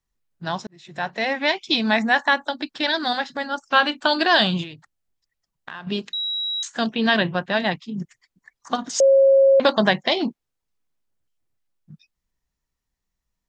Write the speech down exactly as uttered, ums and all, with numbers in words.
Nossa, deixa eu até ver aqui, mas não é cidade tão pequena não, mas também não é uma cidade tão grande. Habitantes Campina Grande, vou até olhar aqui. Quanto, quanto é que tem?